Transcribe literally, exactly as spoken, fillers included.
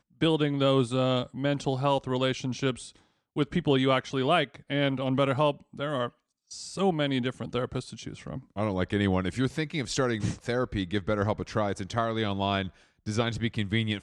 building those uh, mental health relationships with people you actually like. And on BetterHelp, there are so many different therapists to choose from. I don't like anyone. If you're thinking of starting therapy, give BetterHelp a try. It's entirely online, designed to be convenient,